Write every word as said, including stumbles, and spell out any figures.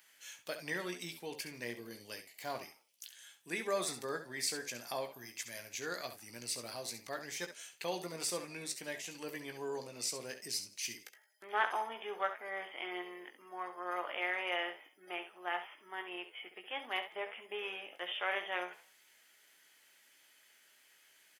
but nearly equal to neighboring Lake County. Lee Rosenberg, Research and Outreach Manager of the Minnesota Housing Partnership, told the Minnesota News Connection living in rural Minnesota isn't cheap. Not only do workers in more rural areas make less money to begin with, there can be a shortage of